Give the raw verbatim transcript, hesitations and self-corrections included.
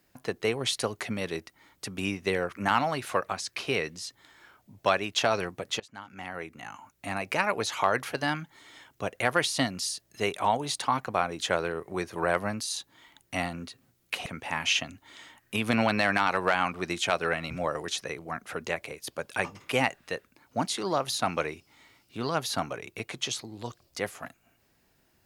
that they were still committed to be there not only for us kids, but each other, but just not married now. And I got it was hard for them, but ever since, they always talk about each other with reverence and compassion, even when they're not around with each other anymore, which they weren't for decades. But I get that once you love somebody, you love somebody. It could just look different.